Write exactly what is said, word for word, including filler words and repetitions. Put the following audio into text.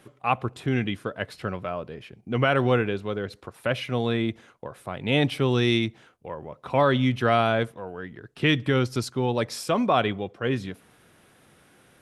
opportunity for external validation, no matter what it is, whether it's professionally or financially or what car you drive or where your kid goes to school. Like somebody will praise you